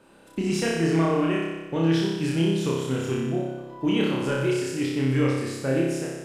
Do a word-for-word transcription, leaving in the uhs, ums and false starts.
пятьдесят без малого лет он решил изменить собственную судьбу, уехал за двести с лишним верст из столицы,